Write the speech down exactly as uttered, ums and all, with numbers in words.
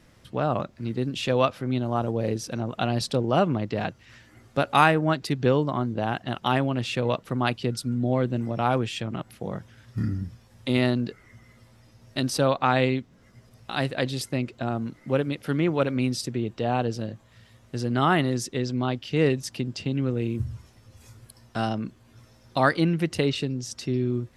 well, and he didn't show up for me in a lot of ways, and I, and I still love my dad. But I want to build on that, and I want to show up for my kids more than what I was shown up for. Hmm. And and so I, I I just think um, what it for me what it means to be a dad as a as a nine is is my kids continually um, are invitations to